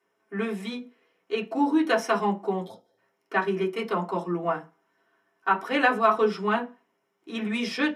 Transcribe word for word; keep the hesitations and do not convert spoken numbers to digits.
le vit et courut à sa rencontre, car il était encore loin. Après l'avoir rejoint, il lui jeta